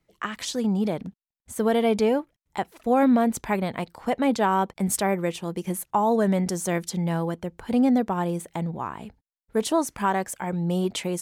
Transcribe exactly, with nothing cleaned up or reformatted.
actually needed. So what did I do? At four months pregnant, I quit my job and started Ritual because all women deserve to know what they're putting in their bodies and why. Ritual's products are made trace